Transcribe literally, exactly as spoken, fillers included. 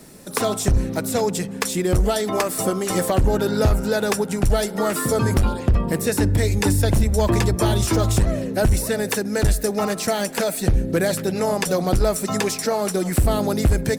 I told you, I told you, she the right one for me. If I wrote a love letter, would you write one for me? Anticipating your sexy walk and your body structure. Every sentence a minister wanna try and cuff you, but that's the norm though. My love for you is strong though. You find one even pick